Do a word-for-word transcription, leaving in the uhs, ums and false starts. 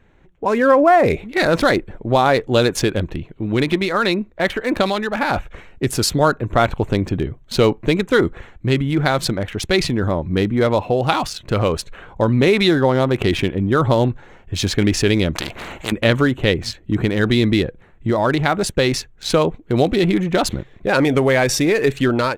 while you're away. Yeah, that's right. Why let it sit empty when it can be earning extra income on your behalf? It's a smart and practical thing to do. So think it through. Maybe you have some extra space in your home. Maybe you have a whole house to host. Or maybe you're going on vacation and your home is just going to be sitting empty. In every case, you can Airbnb it. You already have the space, so it won't be a huge adjustment. Yeah, I mean, the way I see it, if you're not